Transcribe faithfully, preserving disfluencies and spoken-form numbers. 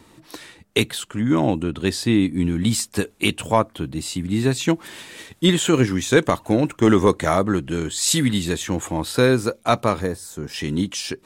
excluant de dresser une liste étroite des civilisations, il se réjouissait par contre que le vocable de civilisation française apparaisse chez Nietzsche